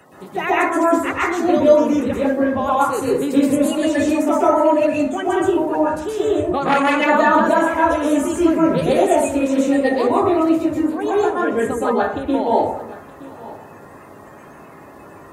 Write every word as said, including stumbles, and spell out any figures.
The actors actually build these different boxes. These new stations were started in twenty fourteen, but right now Val does have a secret beta station that will be released to three hundred select people.